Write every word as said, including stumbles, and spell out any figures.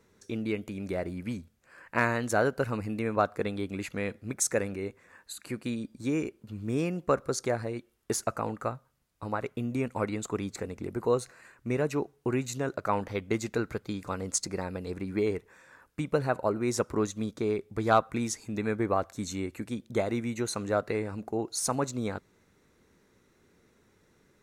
Indian team Gary Vee. And ज़्यादातर हम हिंदी में बात करेंगे, इंग्लिश में मिक्स करेंगे, क्योंकि ये मेन पर्पस क्या है इस अकाउंट का, हमारे इंडियन ऑडियंस को रीच करने के लिए। बिकॉज मेरा जो ओरिजिनल अकाउंट है digital Prateek on Instagram and everywhere, people have always approached मी के भैया प्लीज़ हिंदी में भी बात कीजिए, क्योंकि गैरी वी जो समझाते हैं हमको समझ नहीं आता।